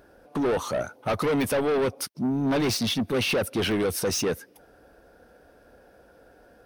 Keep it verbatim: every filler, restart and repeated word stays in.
плохо. А кроме того, вот на лестничной площадке живет сосед.